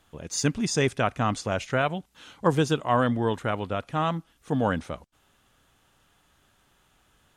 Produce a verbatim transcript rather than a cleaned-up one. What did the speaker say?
at simplysafe.com slash travel or visit rmworldtravel dot com for more info.